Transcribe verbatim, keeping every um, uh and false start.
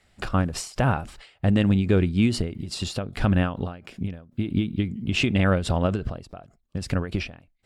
kind of stuff. And then when you go to use it, it's just coming out like, you know, you, you, you're shooting arrows all over the place, bud. It's going to ricochet.